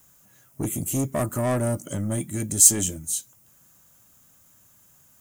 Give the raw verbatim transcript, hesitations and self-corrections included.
We can keep our guard up and make good decisions.